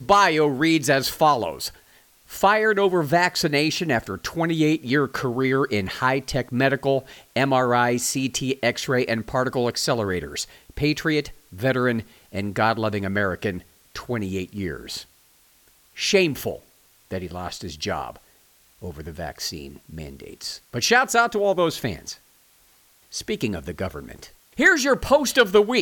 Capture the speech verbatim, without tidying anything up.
bio reads as follows. Fired over vaccination after twenty-eight year career in high-tech medical, M R I, C T, X-ray, and particle accelerators. Patriot, veteran, and God-loving American, twenty-eight years. Shameful that he lost his job over the vaccine mandates. But shouts out to all those fans. Speaking of the government, here's your post of the week.